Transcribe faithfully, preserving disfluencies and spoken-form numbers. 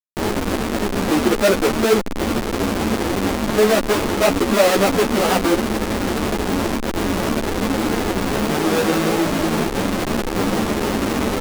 to the benefit. So, so that's, what, that's the plan, that's what's going to happen.